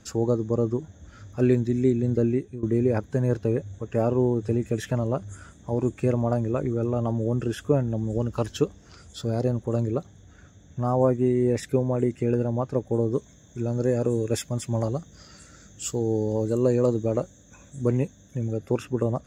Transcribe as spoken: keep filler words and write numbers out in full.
ಹೋಗೋದು ಬರೋದು ಅಲ್ಲಿಂದ ಇಲ್ಲಿ ಇಲ್ಲಿಂದ ಅಲ್ಲಿ ಇವು ಡೈಲಿ ಆಗ್ತಾನೆ ಇರ್ತವೆ. ಬಟ್ ಯಾರೂ ತಲೆ ಕೆಡಿಸ್ಕೊಳಲ್ಲ, ಅವರು ಕೇರ್ ಮಾಡೋಂಗಿಲ್ಲ. ಇವೆಲ್ಲ ನಮ್ಮ ಓನ್ ರಿಸ್ಕು ಆ್ಯಂಡ್ ನಮ್ಮ ಓನ್ ಖರ್ಚು. ಸೊ ಯಾರೇನು ಕೊಡೋಂಗಿಲ್ಲ. ನಾವಾಗಿ ರೆಸ್ಕ್ಯೂ ಮಾಡಿ ಕೇಳಿದ್ರೆ ಮಾತ್ರ ಕೊಡೋದು, ಇಲ್ಲಾಂದರೆ ಯಾರೂ ರೆಸ್ಪಾನ್ಸ್ ಮಾಡೋಲ್ಲ. ಸೊ ಅದೆಲ್ಲ ಹೇಳೋದು ಬೇಡ, ಬನ್ನಿ ನಿಮ್ಗೆ ತೋರಿಸ್ಬಿಡೋಣ.